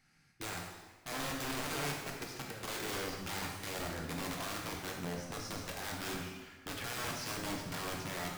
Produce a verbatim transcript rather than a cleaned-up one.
This is the average return on savings military